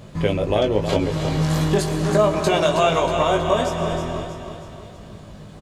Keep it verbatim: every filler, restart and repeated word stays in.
Turn that light off, Tonga. Just go up and turn that light off, Brian, please.